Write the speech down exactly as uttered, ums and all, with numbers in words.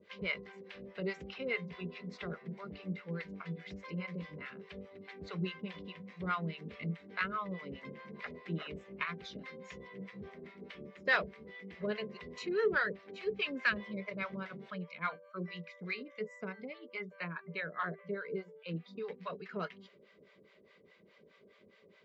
fits. But as kids, we can start working towards understanding that so we can keep growing and following these actions. So one of the two, or two things on here that I want to point out for week three, this Sunday, is that there are there is a Q, what we call a